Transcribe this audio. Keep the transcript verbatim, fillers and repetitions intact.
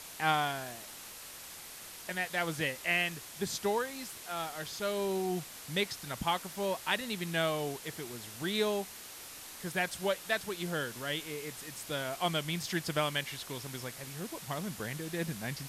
Uh, and that, that was it. And the stories uh, are so mixed and apocryphal. I didn't even know if it was real, because that's what that's what you heard, right? It's it's the on the mean streets of elementary school. Somebody's like, "Have you heard what Marlon Brando did in nineteen